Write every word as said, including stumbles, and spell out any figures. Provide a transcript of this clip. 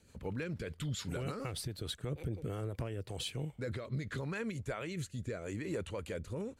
Problème, t'as tout sous la ouais, main. Un stéthoscope, un appareil à tension. D'accord, mais quand même, il t'arrive ce qui t'est arrivé il y a trois quatre ans,